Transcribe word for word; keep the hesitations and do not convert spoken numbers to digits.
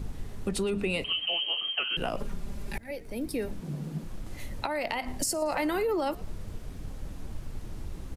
which looping it out. All right, thank you. All right, I, so I know you love